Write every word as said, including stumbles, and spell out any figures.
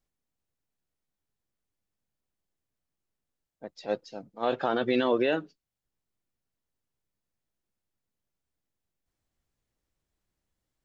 अच्छा अच्छा, और खाना पीना हो गया?